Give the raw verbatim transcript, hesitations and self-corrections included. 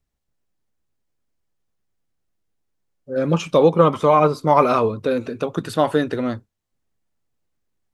الماتش بتاع بكره انا بصراحه عايز اسمعه على القهوه. انت انت, انت ممكن تسمعه فين انت كمان؟